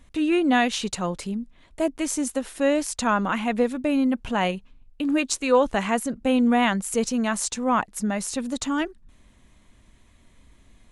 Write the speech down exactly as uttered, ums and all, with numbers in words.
"Do you know," she told him, "that this is the first time I have ever been in a play in which the author hasn't been round setting us to rights most of the time?"